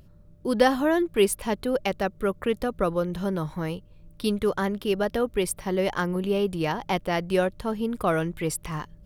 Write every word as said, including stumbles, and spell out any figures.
উদাহৰণ পৃষ্ঠাটো এটা প্ৰকৃত প্ৰবন্ধ নহয়, কিন্তু আন কেইবাটাও পৃষ্ঠালৈ আঙুলিয়াই দিয়া এটা দ্ব্যৰ্থহীনকৰণ পৃষ্ঠা।